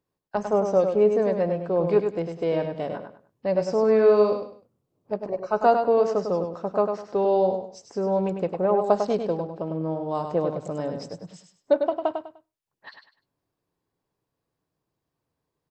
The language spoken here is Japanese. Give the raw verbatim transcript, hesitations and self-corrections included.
あ、そうそう、切り詰めた肉をギュッてしてや、みたいな。なんかそういう、やっぱり価格、そうそう、価格と質を見て、これはおかしいと思ったものは手を出さないようにしてます。